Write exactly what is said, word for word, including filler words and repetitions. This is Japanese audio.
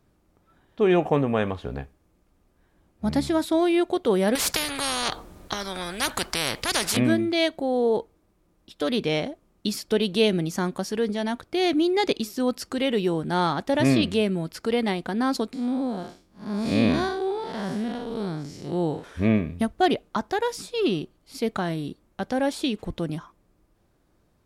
と喜んでもらえますよね。私はそういうことをやる視点があのなくて、ただ自分でこう、うん、一人で椅子取りゲームに参加するんじゃなくて、みんなで椅子を作れるような新しいゲームを作れないかな、うん、そっちの、うん、やっぱり新しい世界、新しいことに